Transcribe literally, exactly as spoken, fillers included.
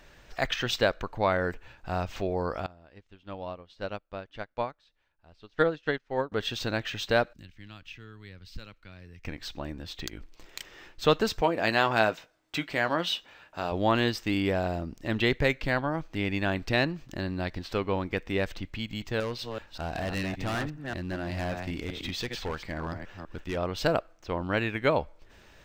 extra step required uh, for uh, if there's no auto setup uh, checkbox. Uh, so it's fairly straightforward, but it's just an extra step. And if you're not sure, we have a setup guide that can explain this to you. So at this point, I now have two cameras. Uh, one is the um, M J Peg camera, the eighty-nine ten, and I can still go and get the F T P details uh, at any time. And then I have the H two sixty-four camera with the auto setup. So I'm ready to go.